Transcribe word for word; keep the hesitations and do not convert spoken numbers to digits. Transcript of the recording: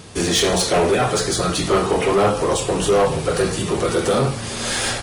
des échéances calendaires parce qu'elles sont un petit peu incontournables pour leurs sponsors, pour patati, pour patata.